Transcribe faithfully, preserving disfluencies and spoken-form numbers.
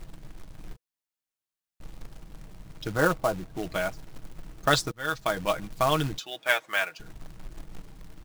To verify the toolpath, press the Verify button found in the Toolpath Manager.